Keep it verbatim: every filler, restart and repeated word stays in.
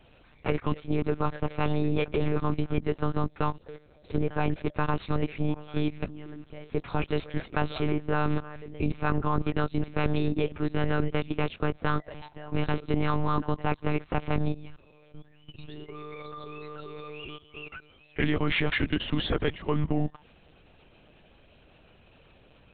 Elle continue de voir sa famille et le rend visite de temps en temps. Ce n'est pas une séparation définitive. C'est proche de ce qui se passe chez les hommes. Une femme grandit dans une famille et épouse un homme d'un village voisin, mais reste néanmoins en contact avec sa famille. Et les recherches dessous, ça va du rumbo.